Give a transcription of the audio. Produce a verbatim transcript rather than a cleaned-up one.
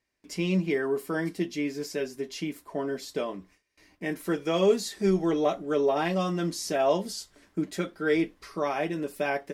eighteen here, referring to Jesus as the chief cornerstone. And for those who were relying on themselves, who took great pride in the fact